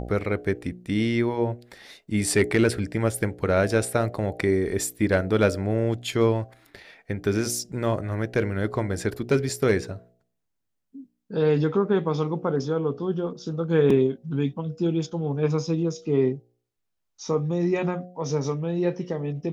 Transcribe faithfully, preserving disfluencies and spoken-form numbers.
súper repetitivo y sé que las últimas temporadas ya estaban como que estirándolas mucho, entonces no, no me terminó de convencer. ¿Tú te has visto esa? Eh, yo creo que me pasó algo parecido a lo tuyo. Siento que Big Bang Theory es como una de esas series que son mediana, o sea, son mediáticamente